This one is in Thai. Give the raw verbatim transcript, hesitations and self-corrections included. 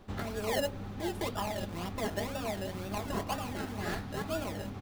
อายุยี่สิบอะไรอย่างเงี้ยเปิดได้เลยเลยนี้แล้วหนูก็แนะนำนะว่าให้หนู